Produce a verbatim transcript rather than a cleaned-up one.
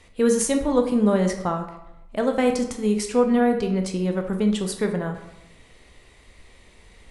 He was a simple-looking lawyer's clerk, elevated to the extraordinary dignity of a provincial scrivener.